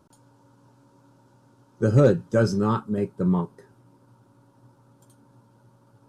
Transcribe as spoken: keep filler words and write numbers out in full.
The hood does not make the monk.